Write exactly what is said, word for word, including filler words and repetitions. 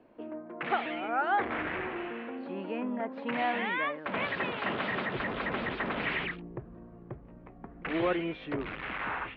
次元が違うんだよ。終わりにしよう。